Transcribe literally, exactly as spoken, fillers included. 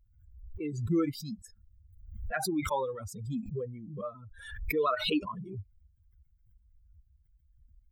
is good heat. That's what we call it in wrestling, heat, when you uh, get a lot of hate on you.